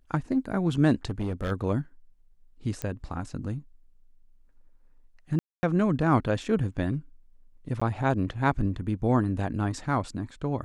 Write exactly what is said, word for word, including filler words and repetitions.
"I think I was meant to be a burglar," he said placidly. "And I have no doubt I should have been, if I hadn't happened to be born in that nice house next door."